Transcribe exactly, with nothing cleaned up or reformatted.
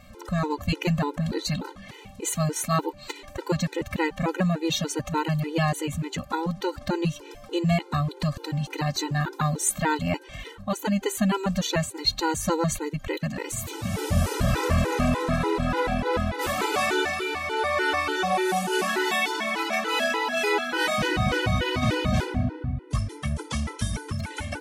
koja ovog vikenda obeležila i svoju slavu. Također pred kraj programa više o zatvaranju jaza između autohtonih i neautohtonih građana Australije. Ostanite sa nama do šesnaest časova, slijedi pregled vesti.